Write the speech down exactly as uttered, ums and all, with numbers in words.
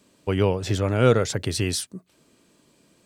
Och jo, siis on Örössäkin siis